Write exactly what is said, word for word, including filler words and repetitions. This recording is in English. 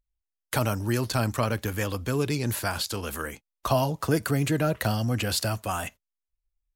Count on real-time product availability and fast delivery. Call, click Grainger dot com, or just stop by.